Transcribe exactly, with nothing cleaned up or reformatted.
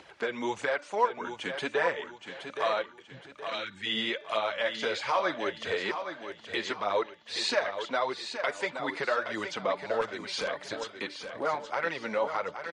Then move that forward move to, that today. forward to today. Uh, uh, the uh, Access Hollywood tape is about sex. Now, it's, I think we could argue it's about more than sex. It's, it's well, I don't even know how to